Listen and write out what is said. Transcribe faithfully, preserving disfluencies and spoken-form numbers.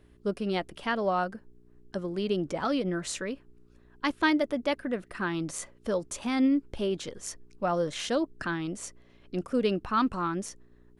Looking at the catalog of a leading dahlia nursery, I find that the decorative kinds fill ten pages, while the show kinds, including pompons,